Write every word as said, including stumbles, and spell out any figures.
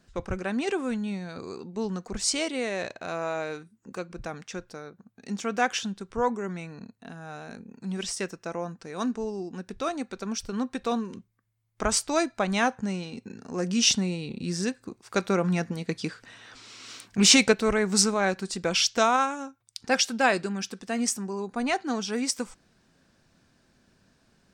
по программированию, был на Курсере, э, как бы там что-то Introduction to Programming э, университета Торонто, и он был на питоне, потому что, ну, питон простой, понятный, логичный язык, в котором нет никаких вещей, которые вызывают у тебя «что?». Так что да, я думаю, что питонистам было бы понятно, у джавистов